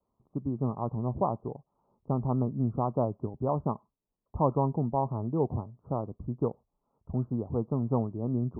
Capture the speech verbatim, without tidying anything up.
自闭症儿童的画作，将它们印刷在酒标上。套装共包含六款雀儿的啤酒，同时也会赠送联名主